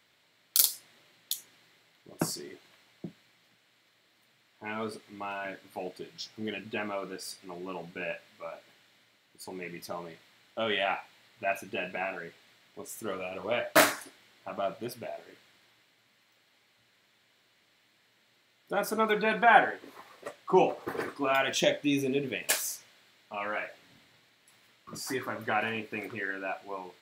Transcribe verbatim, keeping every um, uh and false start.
Let's see. How's my voltage? I'm going to demo this in a little bit, but this will maybe tell me, oh yeah, that's a dead battery. Let's throw that away. How about this battery? That's another dead battery. Cool. Glad I checked these in advance. All right. Let's see if I've got anything here that will